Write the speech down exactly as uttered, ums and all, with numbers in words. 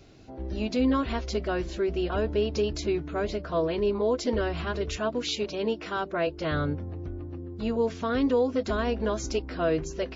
You do not have to go through the O B D two protocol anymore to know how to troubleshoot any car breakdown. You will find all the diagnostic codes that